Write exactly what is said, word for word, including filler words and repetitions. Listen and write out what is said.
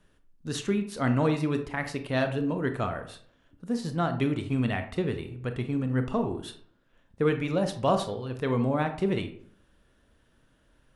The streets are noisy with taxicabs and motor cars, but this is not due to human activity, but to human repose. There would be less bustle if there were more activity.